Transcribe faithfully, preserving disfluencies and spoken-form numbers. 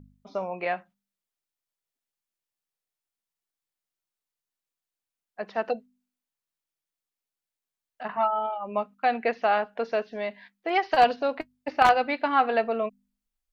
मौसम हो गया। अच्छा तो हाँ, मक्खन के साथ तो सच में। तो ये सरसों के साग अभी कहाँ अवेलेबल होंगे?